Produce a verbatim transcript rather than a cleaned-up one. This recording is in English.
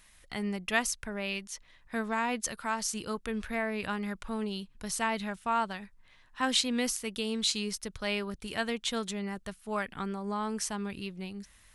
and the dress parades, her rides across the open prairie on her pony beside her father, how she missed the games she used to play with the other children at the fort on the long summer evenings.